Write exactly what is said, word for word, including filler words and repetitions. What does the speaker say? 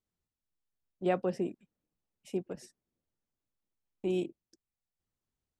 Ya, pues sí, sí, pues. Sí,